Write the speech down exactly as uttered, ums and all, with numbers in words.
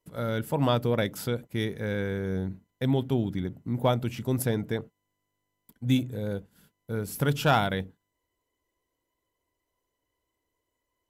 eh, il formato Rex, che eh, è molto utile in quanto ci consente di eh, eh, strecciare